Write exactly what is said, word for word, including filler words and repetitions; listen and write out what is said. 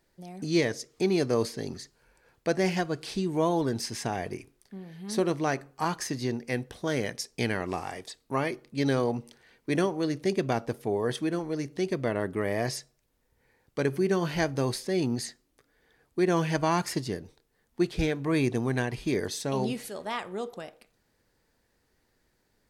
there? Yes, any of those things. But they have a key role in society, mm-hmm. sort of like oxygen and plants in our lives, right? You know, we don't really think about the forest. We don't really think about our grass. But if we don't have those things, we don't have oxygen. We can't breathe and we're not here. So, and you feel that real quick.